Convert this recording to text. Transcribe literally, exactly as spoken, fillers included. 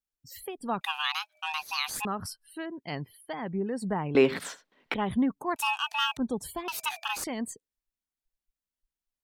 Fit wakker worden, omdat je er 's nachts fun en fabulous bij ligt. Krijg nu korting tot vijftig procent